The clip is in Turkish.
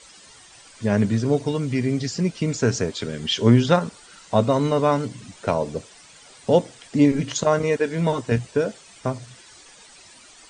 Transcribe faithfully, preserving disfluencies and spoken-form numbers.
Yani bizim okulun birincisini kimse seçmemiş. O yüzden adamla ben kaldım. Hop diye üç saniyede bir mat etti. Ha,